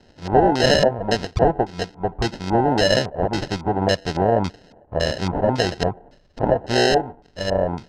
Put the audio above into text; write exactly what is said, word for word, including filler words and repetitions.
Roll wasn't perfect, but, but puts roll obviously good enough to run uh, in Sunday. So come up forward, um,